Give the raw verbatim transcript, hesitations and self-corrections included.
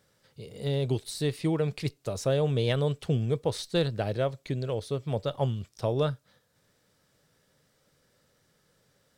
Godset i fjor, de kvittet seg jo med noen tunge poster, derav kunne det også på en måte antallet